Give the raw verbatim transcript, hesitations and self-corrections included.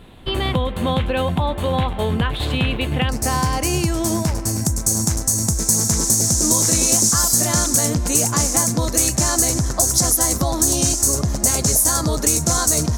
Pod modrou oblohou navštívit Tramtáriu. Modrý je atrament, je aj hrad modrý kameň, občas aj v ohníku nájde sa modrý plameň.